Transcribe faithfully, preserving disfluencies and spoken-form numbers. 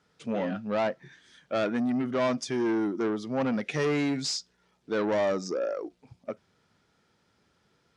one, yeah. right? Uh, then you moved on to, there was one in the caves. There was uh, a